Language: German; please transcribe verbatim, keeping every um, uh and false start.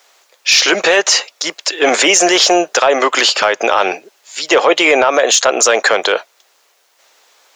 Schlimpet gibt im Wesentlichen drei Möglichkeiten an, wie der heutige Name entstanden sein könnte.